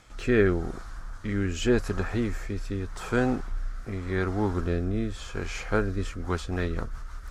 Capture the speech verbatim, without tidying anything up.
كاو يوجات الحيف في تيطفن غير وغلانيس شحال دي سكواسنايا